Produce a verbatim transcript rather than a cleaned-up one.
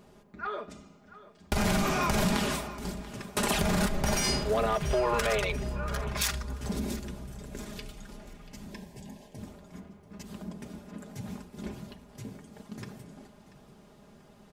One op four remaining.